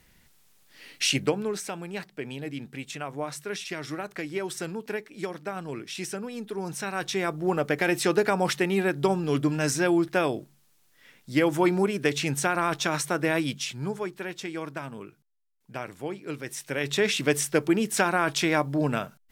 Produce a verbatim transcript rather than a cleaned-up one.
Și Domnul s-a mâniat pe mine din pricina voastră și a jurat că eu să nu trec Iordanul și să nu intru în țara aceea bună pe care ți-o dă ca moștenire Domnul, Dumnezeul tău. Eu voi muri deci în țara aceasta de aici, nu voi trece Iordanul, dar voi îl veți trece și veți stăpâni țara aceea bună.